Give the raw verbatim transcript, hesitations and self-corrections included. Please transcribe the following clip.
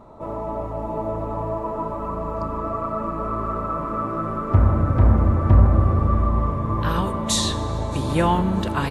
Out beyond